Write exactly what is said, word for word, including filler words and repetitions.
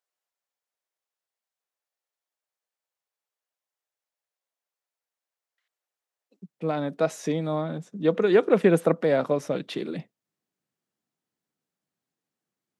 La neta sí, ¿no? Es yo pre yo prefiero estar pegajoso al chile.